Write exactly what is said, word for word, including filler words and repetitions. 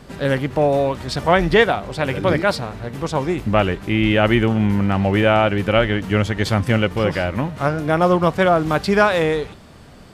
El equipo que se juega en Jeddah, o sea, el equipo de casa, el equipo saudí. Vale, y ha habido una movida arbitral que yo no sé qué sanción le puede Uf, caer, ¿no? Han ganado uno cero al Machida. Eh,